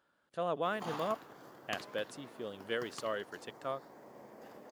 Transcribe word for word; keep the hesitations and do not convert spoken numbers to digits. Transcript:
Shall I wind him up? Asked Betsy, feeling very sorry for Tick-Tock.